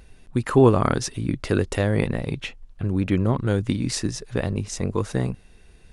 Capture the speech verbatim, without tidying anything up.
We call ours a utilitarian age, and we do not know the uses of any single thing.